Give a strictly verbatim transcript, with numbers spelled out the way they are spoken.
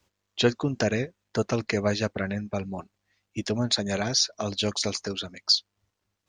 Jo et contaré tot el que vaig aprenent pel món, i tu m'ensenyaràs els jocs dels teus amics.